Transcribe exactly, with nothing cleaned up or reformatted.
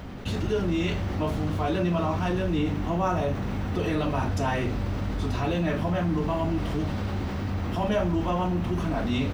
คิดเรื่องนี้มาฟูมไฟเรื่องนี้มาร้องไห้เรื่องนี้เพราะว่าอะไรตัวเองลำบากใจสุดท้ายเรื่องไงพ่อแม่มึงรู้ป่ะว่ามึงทุกข์พ่อแม่มึงรู้ป่ะว่ามึงทุกข์ขนาดนี้